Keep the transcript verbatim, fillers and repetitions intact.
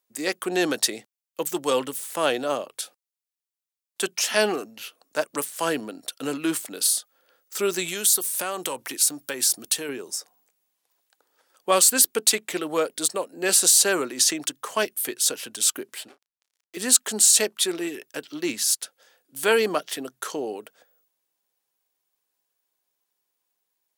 the equanimity of the world of fine art, to challenge that refinement and aloofness through the use of found objects and base materials. Whilst this particular work does not necessarily seem to quite fit such a description, it is conceptually, at least, very much in accord